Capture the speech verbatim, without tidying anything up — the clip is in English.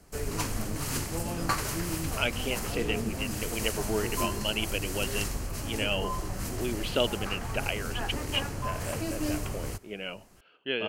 I can't say that we didn't. We never worried about money, but it wasn't. You know, we were seldom in a dire situation at, at, at that point. You know. Yeah. yeah.